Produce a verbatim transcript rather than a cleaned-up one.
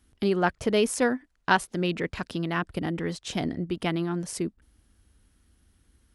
"Any luck today, sir?" asked the Major, tucking a napkin under his chin and beginning on the soup.